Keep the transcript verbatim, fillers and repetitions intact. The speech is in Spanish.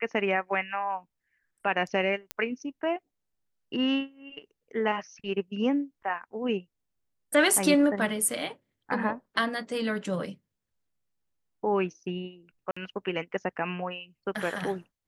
que sería bueno para ser el príncipe. Y la sirvienta, uy, ¿Sabes ahí quién me está. parece? Ajá, Como Anna Taylor-Joy. uy, sí, con unos pupilentes acá muy súper, Ajá. uy.